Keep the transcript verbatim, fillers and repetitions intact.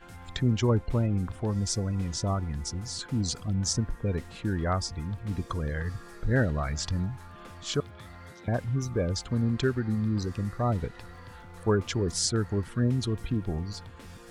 to enjoy playing before miscellaneous audiences whose unsympathetic curiosity, he declared, paralyzed him, showed at his best when interpreting music in private, for a choice circle of friends or pupils,